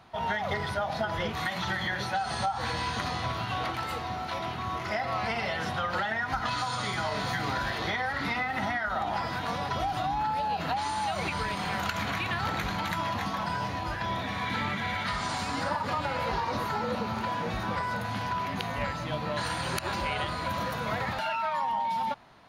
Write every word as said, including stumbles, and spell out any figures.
Drink, get yourself something to eat, make sure you're set up. It is the Ram Rodeo Tour here in Harrow. I didn't know we were in Harrow. Do you know? Yeah, see how they're all